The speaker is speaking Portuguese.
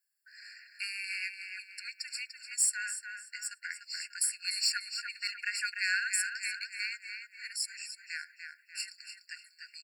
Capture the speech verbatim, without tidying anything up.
Chamou o amigo dele pra jogar, só que ele era só jogar.